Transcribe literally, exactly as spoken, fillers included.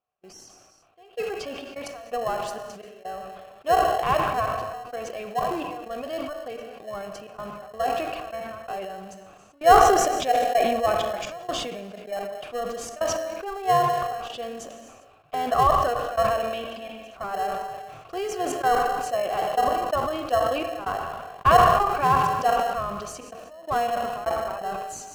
Thank you for taking your time to watch this video. Note that AdCraft offers a one-year limited replacement warranty on electric countertop items. We also suggest that you watch our troubleshooting video, which will discuss frequently asked questions and also show how to maintain this product. Please visit our website at w w w dot admiralcraft dot com to see the full lineup of our products.